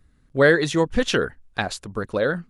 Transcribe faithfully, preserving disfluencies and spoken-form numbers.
"Where is your pitcher?" asked the bricklayer.